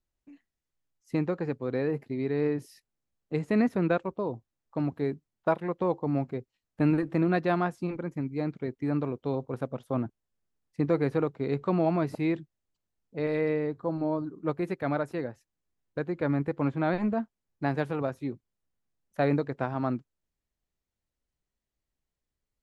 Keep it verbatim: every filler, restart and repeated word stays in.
Siento que se podría describir es, es en eso, en darlo todo, como que darlo todo, como que tener, tener una llama siempre encendida dentro de ti, dándolo todo por esa persona. Siento que eso es lo que es como, vamos a decir, eh, como lo que dice cámaras ciegas. Prácticamente ponerse una venda, lanzarse al vacío, sabiendo que estás amando.